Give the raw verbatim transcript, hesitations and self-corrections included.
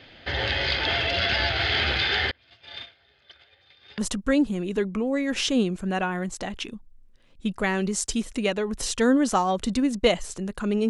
was to bring him either glory or shame from that iron statue. He ground his teeth together with stern resolve to do his best in the coming